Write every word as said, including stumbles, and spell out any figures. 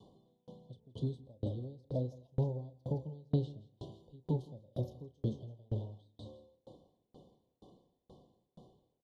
was produced by the U S-based animal rights organization People for the Ethical Treatment of Animals.